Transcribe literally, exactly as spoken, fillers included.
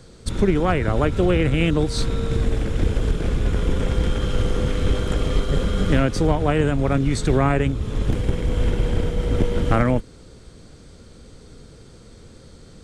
It's pretty light. I like the way it handles. You know, it's a lot lighter than what I'm used to riding. I don't know if